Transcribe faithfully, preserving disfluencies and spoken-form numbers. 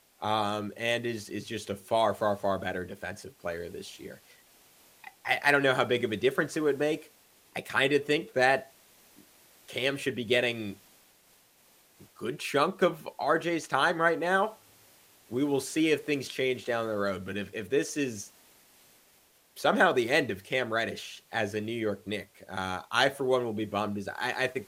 um, and is is just a far, far, far better defensive player this year. I, I don't know how big of a difference it would make. I kind of think that Cam should be getting a good chunk of R J's time right now. We will see if things change down the road. But if, if this is somehow the end of Cam Reddish as a New York Knick, uh, I, for one, will be bummed. As I, I think